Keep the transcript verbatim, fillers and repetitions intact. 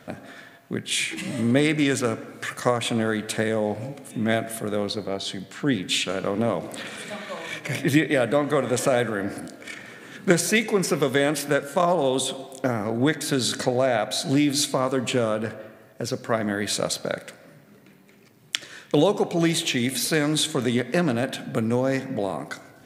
which maybe is a precautionary tale meant for those of us who preach. I don't know. Yeah, don't go to the side room. The sequence of events that follows uh, Wicks's collapse leaves Father Judd as a primary suspect. The local police chief sends for the eminent Benoit Blanc,